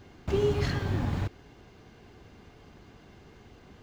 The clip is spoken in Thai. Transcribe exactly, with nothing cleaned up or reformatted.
ดีค่ะ